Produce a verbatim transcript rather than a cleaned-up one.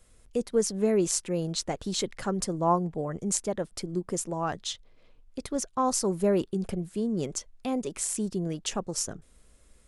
It was very strange that he should come to Longbourn instead of to Lucas Lodge. It was also very inconvenient and exceedingly troublesome.